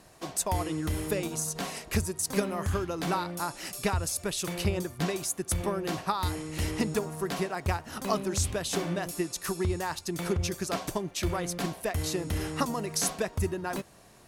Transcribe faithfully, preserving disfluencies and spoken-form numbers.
taught in your face, cause it's gonna hurt a lot. I got a special can of mace that's burning hot. And don't forget I got other special methods, Korean Ashton Kutcher, cause I puncture ice confection. I'm unexpected and I